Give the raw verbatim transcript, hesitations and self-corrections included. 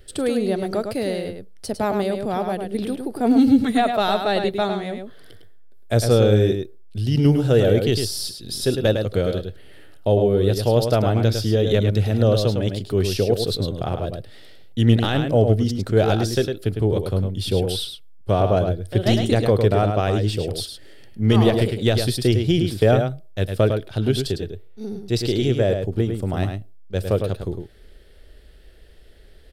du egentlig, at man godt kan tage bar mave på arbejde? Vil du kunne komme her på arbejde i bar mave? Altså, lige nu havde jeg jo ikke selv valgt at gøre det. Og jeg tror også, der er mange, der siger, jamen det handler også om, at man ikke kan gå i shorts og sådan noget på arbejde. I min egen overbevisning kunne jeg aldrig selv finde på at komme i shorts på arbejde, fordi jeg går generelt bare ikke i shorts. Men jeg, kan, jeg synes, det er helt fair, at folk har lyst til det. Det skal ikke være et problem for mig, hvad folk har på.